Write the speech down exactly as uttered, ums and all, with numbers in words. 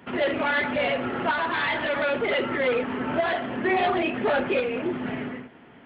Market behind the rotisserie. What's really cooking?